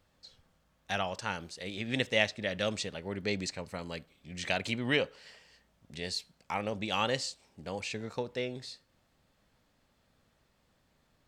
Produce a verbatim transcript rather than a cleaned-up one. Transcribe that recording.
at all times. Even if they ask you that dumb shit, like where do babies come from? Like, you just got to keep it real. Just, I don't know, be honest. Don't sugarcoat things.